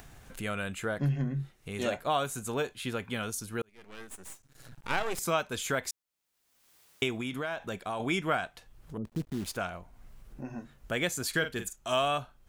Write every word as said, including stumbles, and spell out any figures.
Fiona and Shrek. Mm-hmm. And he's yeah. like, oh, this is lit. She's like, you know, this is really good. What is this? I always thought the Shrek a weed rat, like a weed rat, style. Mm-hmm. But I guess the script it's a